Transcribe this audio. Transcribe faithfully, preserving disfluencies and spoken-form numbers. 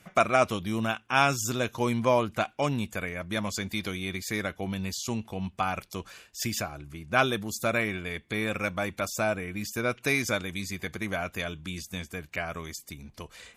Ha parlato di una A S L coinvolta ogni tre. Abbiamo sentito ieri sera come nessun comparto si salvi. Dalle bustarelle per bypassare liste d'attesa alle visite private al business del caro estinto.